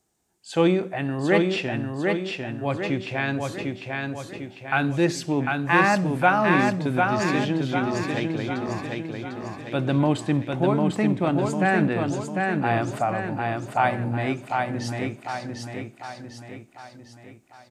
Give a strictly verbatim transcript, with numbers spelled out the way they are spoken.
So you enrich, so you enrich, and what you can, what you can, what you can, and this will and add this value add to the decisions you will take later on. But the most important the most thing to understand is, understand I am fallible. I am, I make, I mistake, I mistake, I mistake, I mistake.